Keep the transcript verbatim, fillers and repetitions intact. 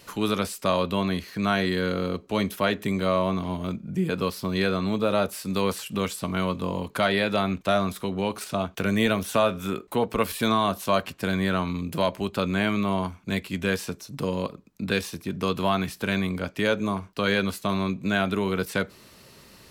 uzrasta od onih naj point fightinga, ono, di je doslovno jedan udarac, došao sam evo do K jedan, tajlandskog boksa. Treniram sad ko profesionalac, svaki treniram dva puta dnevno, nekih deset do dvanaest treninga tjedno. To je jednostavno nema drugog recepta.